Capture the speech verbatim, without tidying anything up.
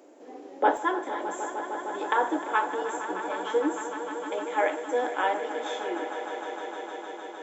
But sometimes the other party's intentions and character are the issue.